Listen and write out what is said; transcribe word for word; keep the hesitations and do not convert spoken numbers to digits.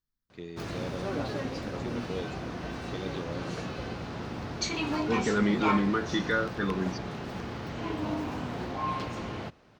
que se haga la, la separación de poderes, que la lleva a eso. Porque la, la misma chica te lo menciona.